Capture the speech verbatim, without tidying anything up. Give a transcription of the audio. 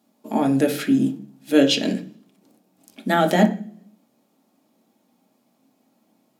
on the free version. Now that